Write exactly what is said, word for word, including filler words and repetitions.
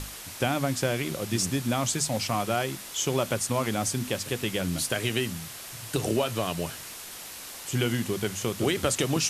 temps avant que ça arrive, a décidé de lancer son chandail sur la patinoire et lancer une casquette également. C'est arrivé droit devant moi. Tu l'as vu, toi? T'as vu ça? Toi? Oui, parce que moi, je